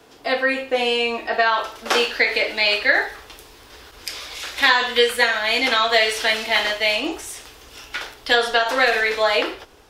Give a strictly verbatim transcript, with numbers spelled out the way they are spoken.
everything about the Cricut Maker, how to design and all those fun kind of things. Tells about the rotary blade.